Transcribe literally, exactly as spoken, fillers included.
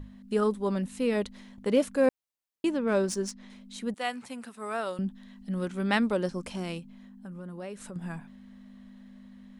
The old woman feared that if Gerda would see the roses, she would then think of her own and would remember little Kay and run away from her.